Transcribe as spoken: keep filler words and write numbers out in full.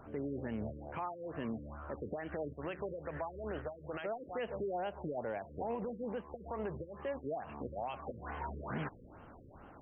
taxis and cars and at the dental. The liquid at the bottom, is that the nice so that's just, yeah, that's water actually. Oh, this is the stuff from the dentist? Yeah. Awesome.